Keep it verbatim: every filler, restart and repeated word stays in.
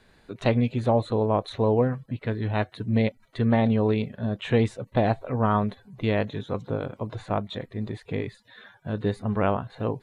the technique is also a lot slower because you have to ma to manually uh, trace a path around the edges of the of the subject, in this case uh, this umbrella. So